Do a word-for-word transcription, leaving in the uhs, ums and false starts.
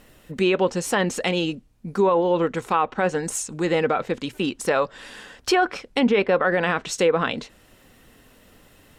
be able to sense any Goa'uld or Jaffa presence within about fifty feet. So Teal'c and Jacob are going to have to stay behind.